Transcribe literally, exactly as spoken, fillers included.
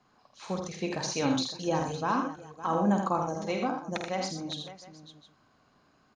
fortificacions i arribar a un acord de treva de tres mesos.